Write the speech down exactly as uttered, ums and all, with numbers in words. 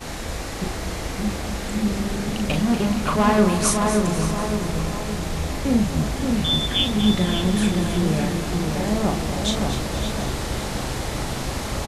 Any inquiries down through here.